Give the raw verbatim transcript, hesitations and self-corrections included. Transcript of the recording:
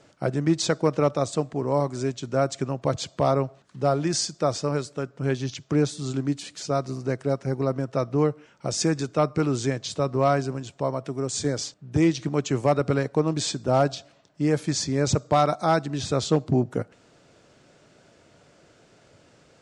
Admite-se a contratação por órgãos e entidades que não participaram da licitação resultante no registro de preços dos limites fixados no decreto regulamentador a ser editado pelos entes estaduais e municipal mato-grossense, desde que motivada pela economicidade e eficiência para a administração pública.